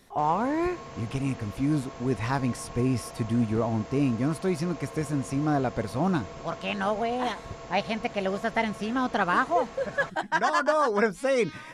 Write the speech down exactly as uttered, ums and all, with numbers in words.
are? You're getting confused with having space to do your own thing. Yo no estoy diciendo que estés encima de la persona. ¿Por qué no, güey? Hay gente que le gusta estar encima o trabajo. No, no, what I'm saying,